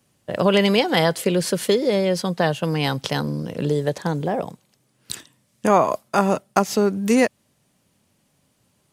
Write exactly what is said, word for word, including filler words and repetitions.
Håller ni med mig att filosofi är ju sånt där som egentligen livet handlar om? Ja, alltså det